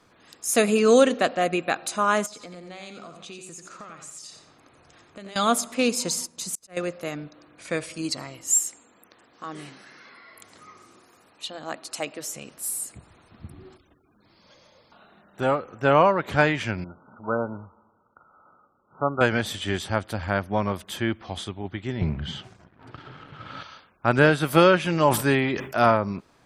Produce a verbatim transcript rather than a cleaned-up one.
So he ordered that they be baptised in the name of Jesus Christ. Then they asked Peter to stay with them for a few days. Amen. Shall I like to take your seats? There, there are occasions when Sunday messages have to have one of two possible beginnings. And there's a version of the um,